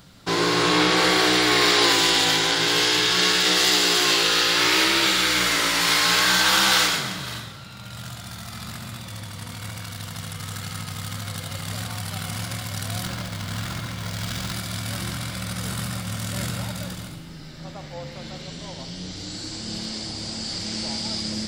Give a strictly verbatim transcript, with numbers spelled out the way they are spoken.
Ota posta, ota prova.